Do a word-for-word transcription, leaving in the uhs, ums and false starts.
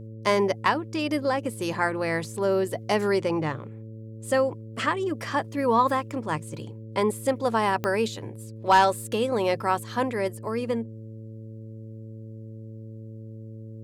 And outdated legacy hardware slows everything down. So how do you cut through all that complexity and simplify operations while scaling across hundreds or even